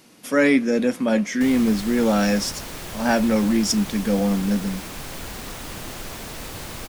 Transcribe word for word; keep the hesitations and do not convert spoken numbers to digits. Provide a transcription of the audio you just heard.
Afraid that if my dream is realized, I'll have no reason to go on living.